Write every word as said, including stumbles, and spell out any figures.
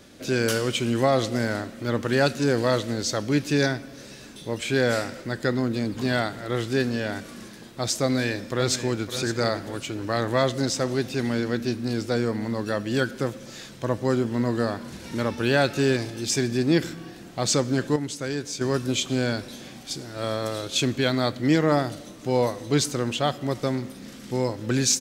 Это очень важные мероприятия, важные события. Вообще накануне дня рождения Астаны происходят всегда очень важные события. Мы в эти дни издаем много объектов, проходим много мероприятий. И среди них особняком стоит сегодняшний э, чемпионат мира по быстрым шахматам, по блестящим.